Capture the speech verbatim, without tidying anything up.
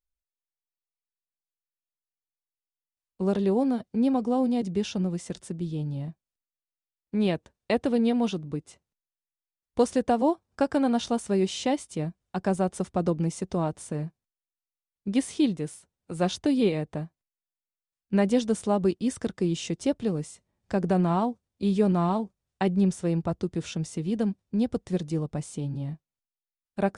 Лорлеона не могла унять бешеного сердцебиения. Нет, этого не может быть. После того, как она нашла свое счастье оказаться в подобной ситуации. Гисхильдис, за что ей это? Надежда слабой искоркой еще теплилась, когда Наал, ее Наал, одним своим потупившимся видом не подтвердил опасения.